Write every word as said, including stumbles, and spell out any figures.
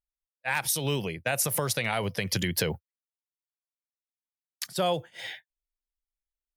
Absolutely. That's the first thing I would think to do too. So